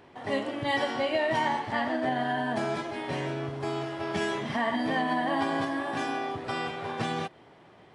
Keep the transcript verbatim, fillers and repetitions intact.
Could never figure out how to love, how to love.